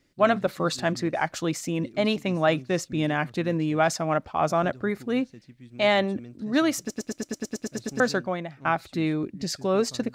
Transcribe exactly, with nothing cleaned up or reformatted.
one of the first times we've actually seen anything like this be enacted in the U S. I want to pause on it briefly. And really, are going to have to disclose to the